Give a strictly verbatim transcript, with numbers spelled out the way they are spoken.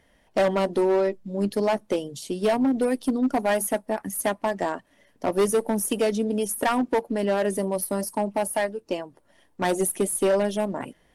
é uma dor muito latente e é uma dor que nunca vai se apagar. Talvez eu consiga administrar um pouco melhor as emoções com o passar do tempo, mas esquecê-la jamais.